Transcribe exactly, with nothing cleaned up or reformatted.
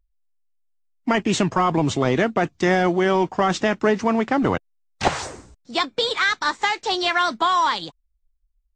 Might be some problems later, but uh, we'll cross that bridge when we come to it. You beat up a thirteen-year-old boy!